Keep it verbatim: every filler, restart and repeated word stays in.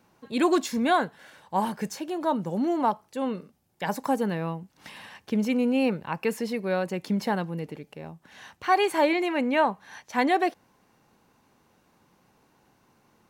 이러고 주면 아, 그 책임감 너무 막 좀 야속하잖아요. 김진희님 아껴 쓰시고요. 제가 김치 하나 보내드릴게요. 팔이사일님은요. 자녀백